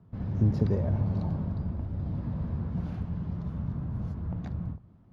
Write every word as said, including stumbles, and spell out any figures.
into there.